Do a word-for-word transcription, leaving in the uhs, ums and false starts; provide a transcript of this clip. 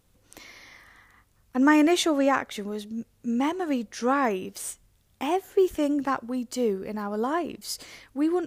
And my initial reaction was, memory drives everything that we do in our lives. We will